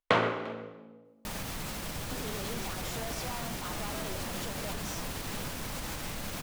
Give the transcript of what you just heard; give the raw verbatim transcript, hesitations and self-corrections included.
理想说，希望法官可以从重量刑。